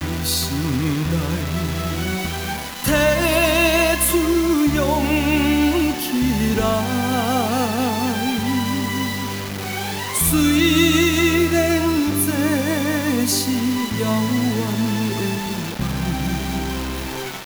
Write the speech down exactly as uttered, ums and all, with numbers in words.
時代鐵勇起來，雖然這是遙遠的愛，